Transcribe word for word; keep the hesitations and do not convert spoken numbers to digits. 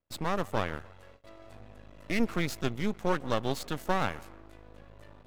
Modifier. Increase the viewport levels to five.